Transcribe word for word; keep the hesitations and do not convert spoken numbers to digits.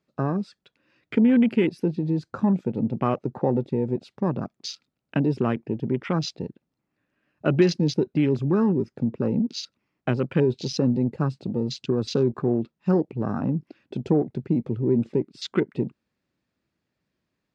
asked, communicates that it is confident about the quality of its products and is likely to be trusted. A business that deals well with complaints, as opposed to sending customers to a so-called helpline to talk to people who inflict scripted